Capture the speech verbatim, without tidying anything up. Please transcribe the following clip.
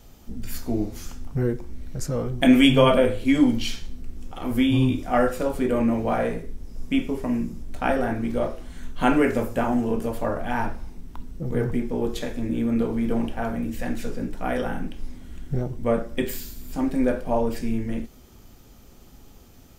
the schools. Right. That's all. And we got a huge, uh, we mm. ourselves, we don't know why, people from Thailand, we got hundreds of downloads of our app, okay. where people were checking, even though we don't have any sensors in Thailand. Yeah. But it's something that policy makes.